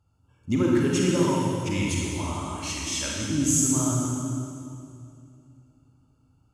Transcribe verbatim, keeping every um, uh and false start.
你们可知道这句话是什么意思吗？